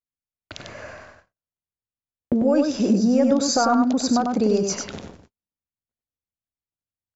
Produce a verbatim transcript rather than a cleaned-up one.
Ой, еду самку смотреть.